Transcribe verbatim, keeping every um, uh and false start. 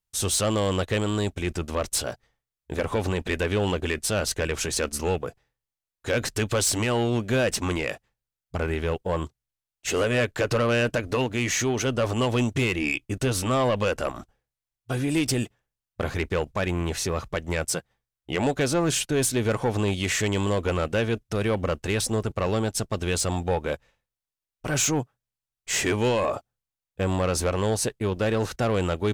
Сусанова на каменные плиты дворца. Верховный придавил наглеца, оскалившись от злобы. «Как ты посмел лгать мне?» — проревел он. «Человек, которого я так долго ищу, уже давно в Империи, и ты знал об этом!» «Повелитель!» — прохрипел парень, не в силах подняться. Ему казалось, что если Верховный еще немного надавит, то ребра треснут и проломятся под весом бога. «Прошу!» «Чего?» Эмма развернулся и ударил второй ногой